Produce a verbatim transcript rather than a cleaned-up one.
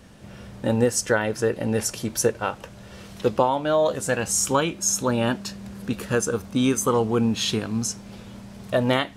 and this drives it, and this keeps it up. The ball mill is at a slight slant because of these little wooden shims, and that